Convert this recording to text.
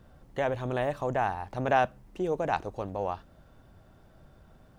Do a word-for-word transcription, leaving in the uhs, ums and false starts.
แกไปทำอะไรให้เขาด่าธรรมดาพี่เขาก็ด่าทุกคนปะวะ